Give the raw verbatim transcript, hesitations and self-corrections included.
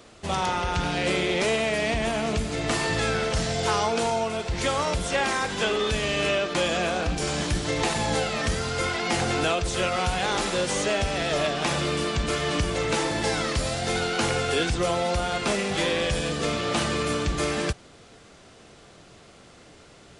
My hand, I wanna contact the living. Not sure I understand this role I've been given.